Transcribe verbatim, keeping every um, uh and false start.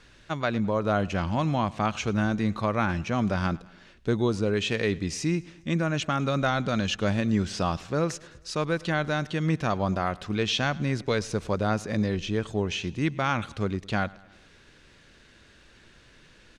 اولین بار در جهان موفق شدند این کار را انجام دهند. به گزارش ای بی سی، این دانشمندان در دانشگاه نیو ساوت ولز ثابت کردند که میتوان در طول شب نیز با استفاده از انرژی خورشیدی برق تولید کرد.